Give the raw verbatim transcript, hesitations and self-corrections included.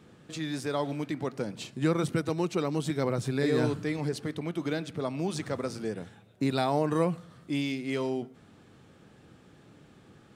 Te dizer algo muito importante. Eu respeito muito a música brasileira. Eu tenho um respeito muito grande pela música brasileira. E la honro. E eu